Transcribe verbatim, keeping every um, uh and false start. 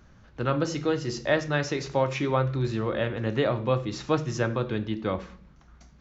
the number sequence is S nine six four three one two zero M and the date of birth is first December twenty twelve